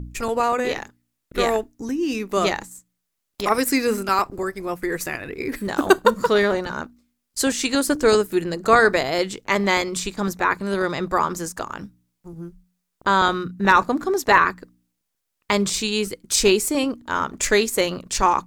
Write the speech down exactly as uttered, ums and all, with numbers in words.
about it. Yeah. Girl, yeah. leave. Yes. yes. Obviously, this is not working well for your sanity. No, clearly not. So she goes to throw the food in the garbage, and then she comes back into the room, and Brahms is gone. Mm-hmm. Um, Malcolm comes back, and she's chasing, um, tracing chalk